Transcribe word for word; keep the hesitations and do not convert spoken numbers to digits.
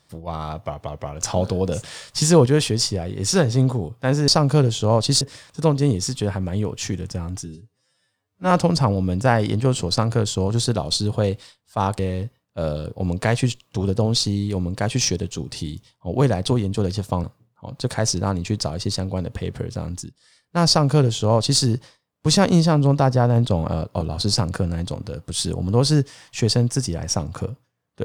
符啊，巴拉巴拉巴拉超多的。其实我觉得学起来也是很辛苦，但是上课的时候，其实这中间也是觉得还蛮有趣的这样子。那通常我们在研究所上课的时候，就是老师会发给呃我们该去读的东西，我们该去学的主题，未来做研究的一些方案，就开始让你去找一些相关的 paper 这样子。那上课的时候，其实不像印象中大家那种呃哦老师上课那一种的，不是，我们都是学生自己来上课。对，